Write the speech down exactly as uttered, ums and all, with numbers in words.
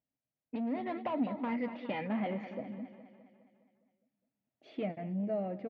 你们那边爆米花是甜的还是咸的？甜的，就